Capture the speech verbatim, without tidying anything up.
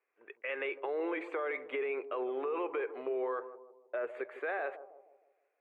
and they only started getting a little bit more uh, success